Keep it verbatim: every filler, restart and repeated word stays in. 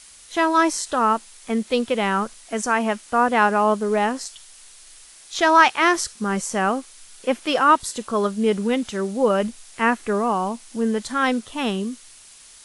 Shall I stop and think it out as I have thought out all the rest? Shall I ask myself if the obstacle of midwinter would, after all, when the time came,